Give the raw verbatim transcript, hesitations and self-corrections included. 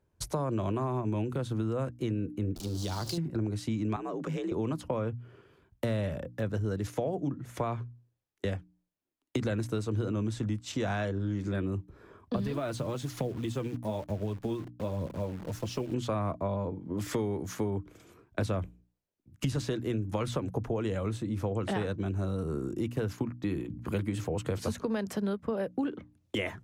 præster, nonner og munke og så videre, en, en, en jakke, eller man kan sige, en meget, meget ubehagelig undertrøje af, af hvad hedder det, foruld fra, ja, et eller andet sted, som hedder noget med Cilicia eller et eller andet. Og mm-hmm. det var altså også for ligesom at, at råde bod og, og, og forsone sig og få, få, altså, give sig selv en voldsom korporlig ærgelse i forhold til, ja. at man havde, ikke havde fulgt de religiøse forskrifter. Så skulle man tage noget på af uld? Ja,